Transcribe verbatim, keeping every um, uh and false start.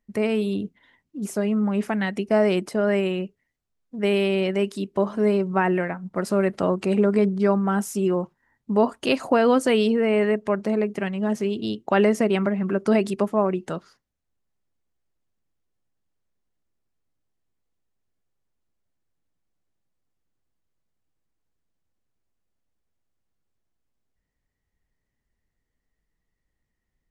y, y soy muy fanática de hecho de, de, de equipos de Valorant, por sobre todo, que es lo que yo más sigo. ¿Vos qué juegos seguís de deportes electrónicos así y cuáles serían, por ejemplo, tus equipos favoritos?